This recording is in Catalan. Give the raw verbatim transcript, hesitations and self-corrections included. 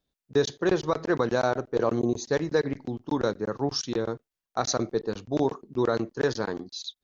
Després va treballar per al Ministeri d'Agricultura de Rússia a Sant Petersburg durant tres anys.